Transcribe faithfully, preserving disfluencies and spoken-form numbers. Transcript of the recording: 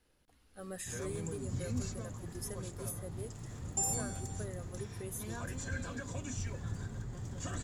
Amashusho y'indirimbo yakozwe na producer Meddy Saleh usanzwe ukorera muri Press Hit.